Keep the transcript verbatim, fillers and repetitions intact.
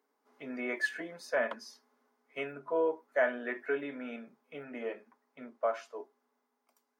In the extreme sense, Hindko can literally mean Indian in Pashto.